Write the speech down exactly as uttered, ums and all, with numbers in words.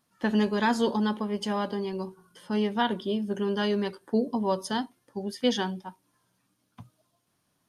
"Pewnego razu ona powiedziała do niego: „Twoje wargi wyglądają jak pół owoce, pół zwierzęta."